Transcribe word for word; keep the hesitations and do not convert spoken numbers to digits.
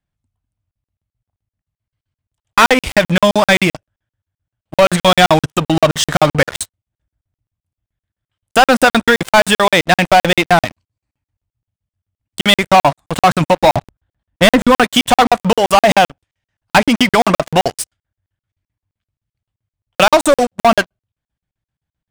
I have no idea what is going on with the beloved Chicago Bears. seven seven three, five oh eight, nine five eight nine. Give me a call. We'll talk some football. And if you want to keep talking about the Bulls, I have, I can keep going about the Bulls. But I also want to